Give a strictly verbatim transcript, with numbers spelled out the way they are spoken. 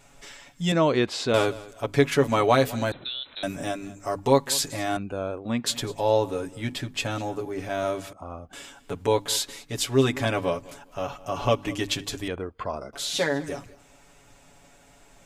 You know, it's uh, a picture of my wife and my and, and our books and uh, links to all the YouTube channel that we have, uh, the books. It's really kind of a, a, a hub to get you to the other products. Sure. Yeah.